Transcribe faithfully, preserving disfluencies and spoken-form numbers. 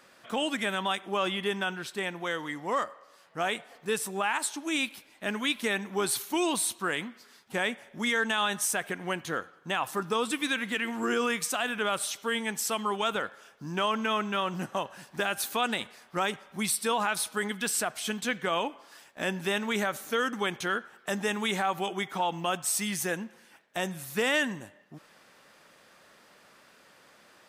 Cold again. I'm like, well, you didn't understand where we were, right? This last week and weekend was full spring, okay? We are now in second winter. Now, for those of you that are getting really excited about spring and summer weather, no, no, no, no. That's funny, right? We still have spring of deception to go, and then we have third winter, and then we have what we call mud season, and then